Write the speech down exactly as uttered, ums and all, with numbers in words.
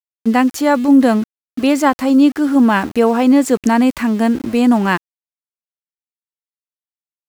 मोनदांथिया बुंदों बे जाथायनि गोहोमा बेवहायनो जोबनानै थांगोन बे नङा.